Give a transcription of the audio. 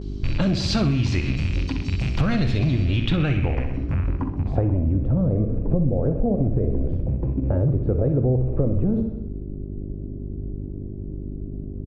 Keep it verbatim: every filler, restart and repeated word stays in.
And so easy. For anything you need to label. Saving you time for more important things. And it's available from just